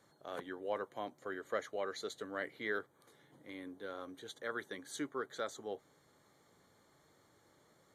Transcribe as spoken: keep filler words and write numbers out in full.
uh, your water pump for your freshwater system right here, and um, just everything super accessible.